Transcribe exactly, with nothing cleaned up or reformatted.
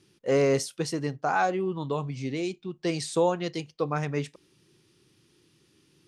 é super sedentário, não dorme direito, tem insônia, tem que tomar remédio